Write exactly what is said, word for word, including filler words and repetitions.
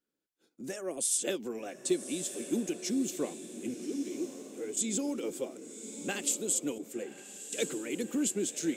There are several activities for you to choose from, including Percy's Order Fun, Match the Snowflake, Decorate a Christmas Tree,